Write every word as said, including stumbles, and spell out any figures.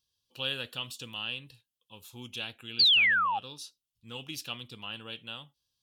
player that comes to mind of who Jack Grealish kind of models, nobody's coming to mind right now.